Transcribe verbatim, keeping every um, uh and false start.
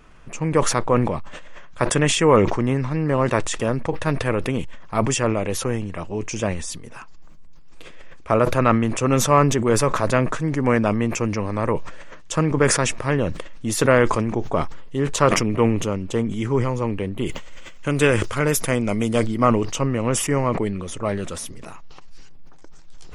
총격 사건과 같은 해 시월 군인 한 명을 다치게 한 폭탄 테러 등이 아부샬랄의 소행이라고 주장했습니다. 발라타 난민촌은 서한 지구에서 가장 큰 규모의 난민촌 중 하나로 천구백사십팔 년 이스라엘 건국과 일 차 중동전쟁 이후 형성된 뒤 현재 팔레스타인 난민 약 이만 오천 명을 수용하고 있는 것으로 알려졌습니다.